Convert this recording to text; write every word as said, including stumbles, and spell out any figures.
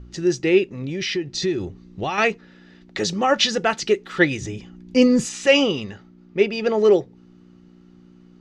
to this date, and you should too. Why? Because March is about to get crazy, insane, maybe even a little